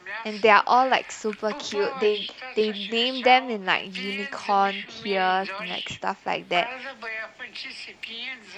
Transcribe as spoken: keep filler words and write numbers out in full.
and they are all like super cute. They they name them in like unicorn tears and like stuff like that.